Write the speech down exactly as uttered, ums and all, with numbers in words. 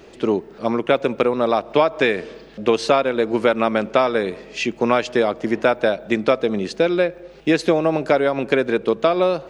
Am lucrat împreună la toate dosarele guvernamentale și cunoaște activitatea din toate ministerele. Este un om în care eu am încredere totală.